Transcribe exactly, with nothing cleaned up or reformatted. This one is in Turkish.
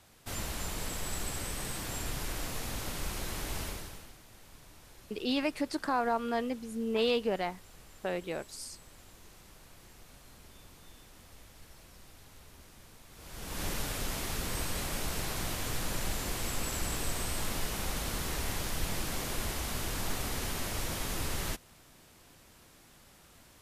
İyi ve kötü kavramlarını biz neye göre söylüyoruz?